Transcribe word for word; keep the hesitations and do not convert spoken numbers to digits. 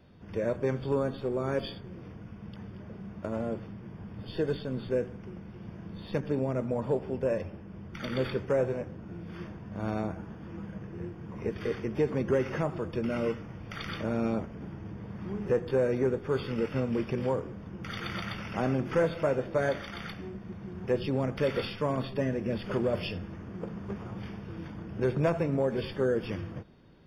to help influence the lives of citizens that simply want a more hopeful day. And Mister President, uh, it, it, it gives me great comfort to know uh, that uh, you're the person with whom we can work. I'm impressed by the fact that you want to take a strong stand against corruption. There's nothing more discouraging